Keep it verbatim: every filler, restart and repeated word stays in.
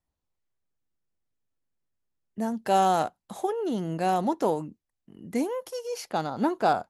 なんか、本人が元電気技師かな、なんか